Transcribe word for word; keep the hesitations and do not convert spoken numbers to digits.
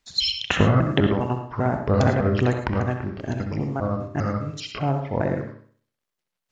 Strand is on a planet like planet with an human and inspired fire.